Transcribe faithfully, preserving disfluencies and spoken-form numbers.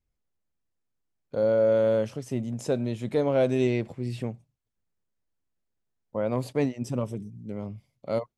Euh, je crois que c'est Edinson, mais je vais quand même regarder les propositions. Ouais, non, c'est pas Edinson en fait. De merde. Ah,